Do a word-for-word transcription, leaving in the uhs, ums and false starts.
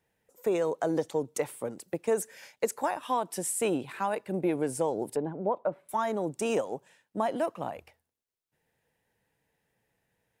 feel a little different, because it's quite hard to see how it can be resolved and what a final deal might look like.